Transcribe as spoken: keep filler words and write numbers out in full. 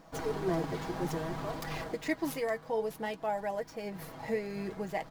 Who made the triple zero call? The triple zero call was made by a relative who was at